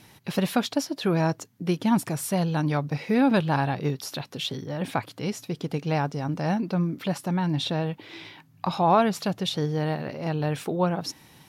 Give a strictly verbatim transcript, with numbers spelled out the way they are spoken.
För det första så tror jag att det är ganska sällan jag behöver lära ut strategier faktiskt, vilket är glädjande. De flesta människor har strategier eller får av